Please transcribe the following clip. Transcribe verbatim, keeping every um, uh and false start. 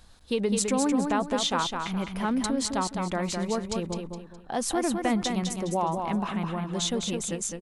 He had been strolling about the shop and had come to a stop near Darcy's work table, a sort of bench against the wall and behind one of the showcases.